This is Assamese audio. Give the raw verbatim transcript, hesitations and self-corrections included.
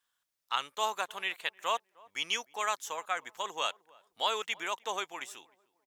আন্তঃগাঁথনিৰ ক্ষেত্ৰত বিনিয়োগ কৰাত চৰকাৰ বিফল হোৱাত মই অতি বিৰক্ত হৈ পৰিছোঁ।